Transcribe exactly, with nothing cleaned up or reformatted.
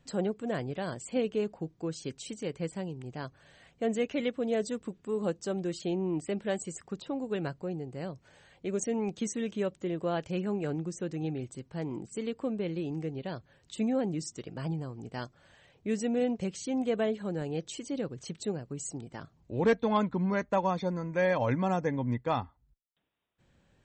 전역뿐 아니라 세계 곳곳이 취재 대상입니다. 현재 캘리포니아주 북부 거점 도시인 샌프란시스코 총국을 맡고 있는데요. 이곳은 기술 기업들과 대형 연구소 등이 밀집한 실리콘밸리 인근이라 중요한 뉴스들이 많이 나옵니다. 요즘은 백신 개발 현황에 취재력을 집중하고 있습니다. 오랫동안 근무했다고 하셨는데 얼마나 된 겁니까?